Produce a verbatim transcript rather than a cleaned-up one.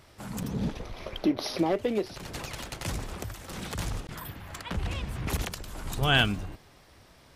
Dude, sniping is... Slammed.